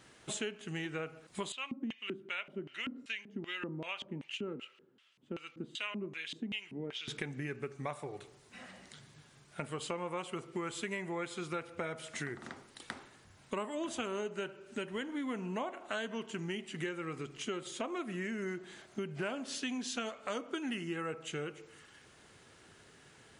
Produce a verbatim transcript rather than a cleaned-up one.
said to me that for some people it's perhaps a good thing to wear a mask in church so that the sound of their singing voices can be a bit muffled. And for some of us with poor singing voices, that's perhaps true. But I've also heard that, that when we were not able to meet together at the church, some of you who don't sing so openly here at church